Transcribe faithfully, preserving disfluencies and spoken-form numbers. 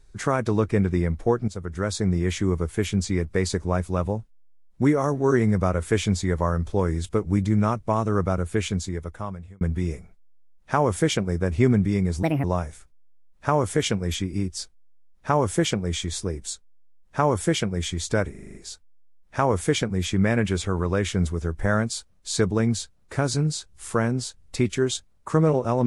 Tried to look into the importance of addressing the issue of efficiency at basic life level? We are worrying about efficiency of our employees, but we do not bother about efficiency of a common human being. How efficiently that human being is living her life. How efficiently she eats. How efficiently she sleeps. How efficiently she studies. How efficiently she manages her relations with her parents, siblings, cousins, friends, teachers, criminal elements.